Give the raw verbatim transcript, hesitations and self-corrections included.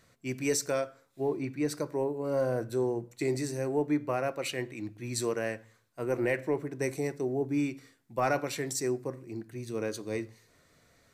EPS का वो EPS का प्रो जो चेंजेस है वो भी बारह परसेंट इंक्रीज़ हो रहा है। अगर नेट प्रॉफिट देखें तो वो भी बारह परसेंट से ऊपर इंक्रीज़ हो रहा है। So guys